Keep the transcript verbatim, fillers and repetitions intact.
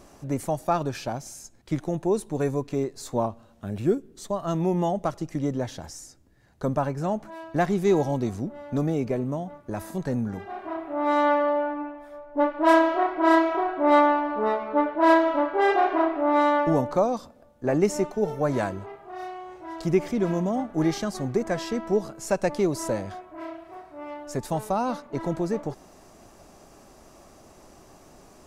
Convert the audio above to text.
des fanfares de chasse qu'il compose pour évoquer soit un lieu, soit un moment particulier de la chasse, comme par exemple l'arrivée au rendez-vous, nommée également la Fontainebleau. Ou encore la Laissez-cour royale, qui décrit le moment où les chiens sont détachés pour s'attaquer aux cerfs. Cette fanfare est composée pour